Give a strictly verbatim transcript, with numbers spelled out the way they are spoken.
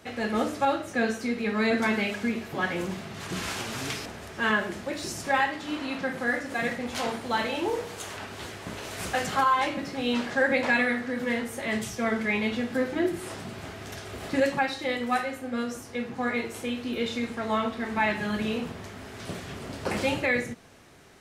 The most votes goes to the Arroyo Grande Creek flooding. Um, which strategy do you prefer to better control flooding? A tie between curb and gutter improvements and storm drainage improvements. To the question, what is the most important safety issue for long-term viability? I think there's